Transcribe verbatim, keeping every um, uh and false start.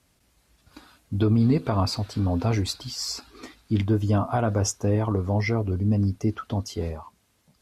Dominé par un sentiment d'injustice, il devient Alabaster, le vengeur de l'humanité tout entière.